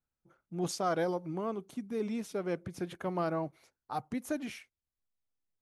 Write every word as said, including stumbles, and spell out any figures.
Mussarela, mano, que delícia, velho, pizza de camarão. A pizza de,